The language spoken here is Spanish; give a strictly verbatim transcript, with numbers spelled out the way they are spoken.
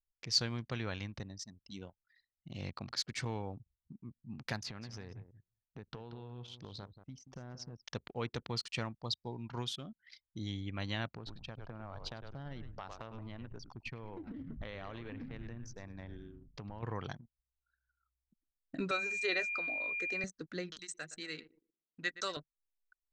que soy muy polivalente en ese sentido. Eh, como que escucho mm, mm, canciones de, de todos los artistas. eh, te- hoy te puedo escuchar un post-punk ruso y mañana puedo escucharte una bachata y pasado mañana te escucho eh, a Oliver Heldens en el Tomorrowland. Entonces, si eres como que tienes tu playlist así de, de todo.